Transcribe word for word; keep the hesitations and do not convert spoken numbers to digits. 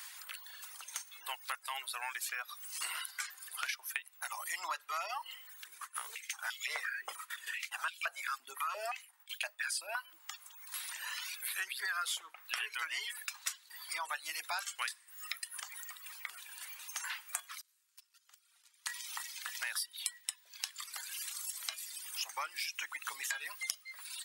Donc maintenant nous allons les faire réchauffer. Alors une noix de beurre. Après, il n'y a même pas dix grammes de beurre, quatre personnes. Une cuillère à soupe d'huile d'olive. Et on va lier les pâtes. Oui. Merci. Elles sont bonnes, juste cuites comme il fallait.